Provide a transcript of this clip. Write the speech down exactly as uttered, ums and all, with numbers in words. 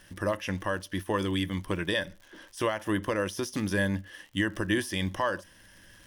production parts before we even put it in. So after we put our systems in, you're producing parts.